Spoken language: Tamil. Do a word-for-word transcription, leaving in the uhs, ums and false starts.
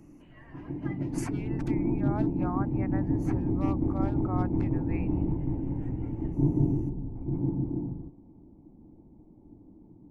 சீர்விழியால் யான் எனது செல்வாக்கால் காத்திடுவேன்.